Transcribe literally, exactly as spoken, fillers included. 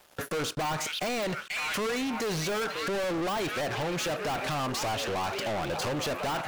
first box and free dessert for life at homechef dot com slash locked on. It's homechef dot